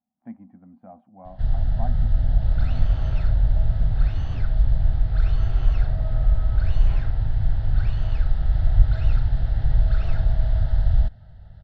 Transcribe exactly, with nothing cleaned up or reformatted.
thinking to themselves, well, I'd like to do